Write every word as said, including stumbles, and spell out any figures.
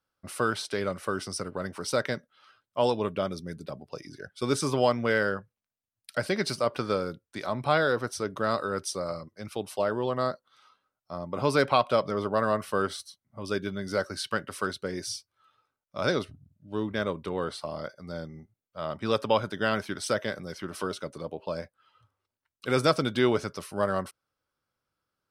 first stayed on first instead of running for second, all it would have done is made the double play easier. So this is the one where I think it's just up to the the umpire if it's a ground or it's a infield fly rule or not. Um, but Jose popped up. There was a runner on first. Jose didn't exactly sprint to first Base. Uh, I think it was Rougned Odor saw it, and then um, he let the ball hit the ground. He threw to second, and they threw to first, got the double play. It has nothing to do with it. The runner on